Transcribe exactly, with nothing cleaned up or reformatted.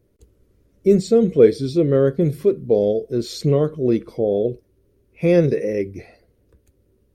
In some places, American football is snarkily called "hand egg".